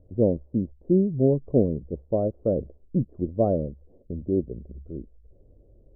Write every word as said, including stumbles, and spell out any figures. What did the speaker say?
Jean seized two more coins of five francs, each with violence, and gave them to the priest.